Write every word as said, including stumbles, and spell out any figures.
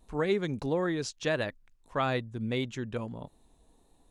"Brave and glorious Jeddak!" cried the major domo.